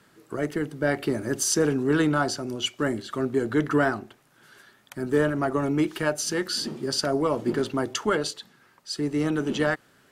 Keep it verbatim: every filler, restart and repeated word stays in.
Right there at the back end. It's sitting really nice on those springs. It's going to be a good ground. And then am I going to meet cat six? Yes, I will, because my twist, see the end of the jack?